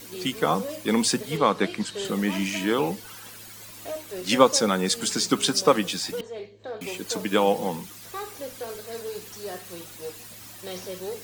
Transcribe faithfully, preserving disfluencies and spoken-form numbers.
týkat, jenom se dívat, jakým způsobem Ježíš žil, dívat se na něj. Zkuste si to představit, že se díváš, co by dělal on.